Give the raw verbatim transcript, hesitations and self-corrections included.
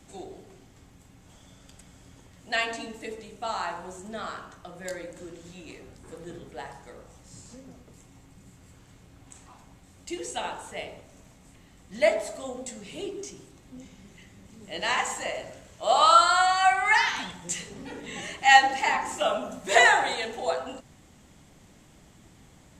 school. nineteen fifty-five was not a very good year for little black girls. Toussaint said, "Let's go to Haiti." And I said, "All right," and packed some very important